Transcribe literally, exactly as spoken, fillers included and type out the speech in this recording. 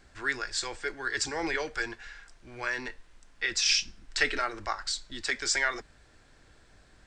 relay. So if it were, it's normally open when it's sh taken out of the box. You take this thing out of the